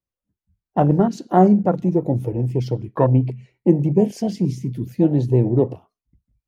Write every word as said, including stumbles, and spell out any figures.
Además, ha impartido conferencias sobre cómic en diversas instituciones de Europa.